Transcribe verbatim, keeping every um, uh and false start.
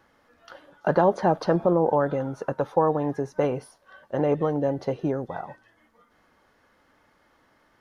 Adults have tympanal organs at the forewings' base, enabling them to hear well.